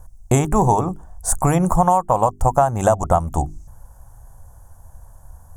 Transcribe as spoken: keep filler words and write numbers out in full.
এইটো হ'ল স্ক্ৰীনখনৰ তলত থকা নীলা বুটামটো।